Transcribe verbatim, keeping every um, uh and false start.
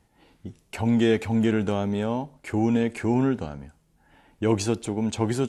경계에 경계를 더하며 교훈에 교훈을 더하며 여기서 조금 저기서